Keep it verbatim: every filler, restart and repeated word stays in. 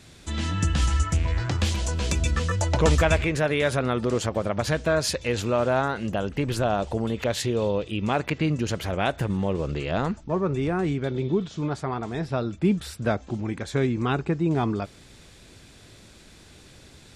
Com cada quinze dies en el Duros a quatre pessetes, és l'hora del tips de comunicació i màrqueting. Josep Salvat, molt bon dia. Molt bon dia i benvinguts una setmana més al tips de comunicació i màrqueting amb la...